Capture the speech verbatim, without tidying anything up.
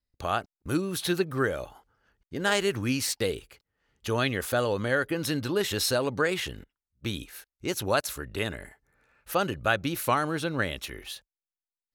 Pot moves to the grill. United we steak. Join your fellow Americans in delicious celebration. Beef, it's what's for dinner. Funded by beef farmers and ranchers.